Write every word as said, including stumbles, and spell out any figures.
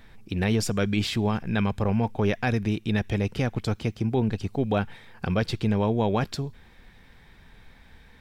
inayosababishwa na maporomoko ya ardhi inapelekea kutokea kimbunga kikubwa ambacho kinawaua watu